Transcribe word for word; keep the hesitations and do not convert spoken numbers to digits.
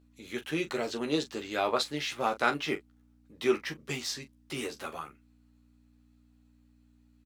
یُتھُے گرزوٕنِس دٔریاوس نِش واتان چھِ، دِل چھُ بییہِ سۭتۍ تیز دوان۔